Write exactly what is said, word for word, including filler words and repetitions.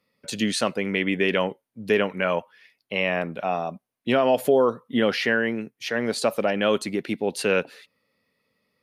to do something maybe they don't they don't know. And um, you know, I'm all for, you know, sharing sharing the stuff that I know to get people to